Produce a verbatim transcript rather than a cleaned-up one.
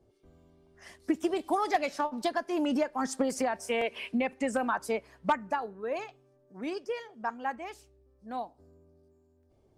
পৃথিবীর কোন জায়গায় সব জায়গাতেই মিডিয়া কনস্পিরেসি আছে, নেপটিজম আছে, but the way we deal Bangladesh, no.